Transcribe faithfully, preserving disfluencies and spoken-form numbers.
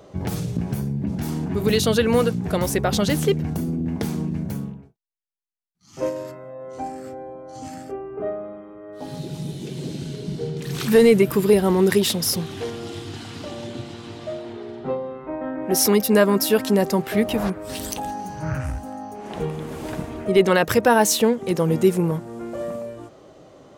Vous voulez changer le monde? Commencez par changer de slip. Venez découvrir un monde riche en sons. Le son est une aventure qui n'attend plus que vous. Il est dans la préparation et dans le dévouement.